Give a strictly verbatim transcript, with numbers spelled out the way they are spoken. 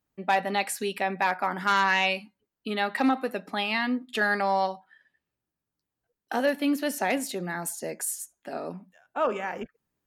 by the next week I'm back on high. You know, come up with a plan, journal, other things besides gymnastics though. Oh yeah. You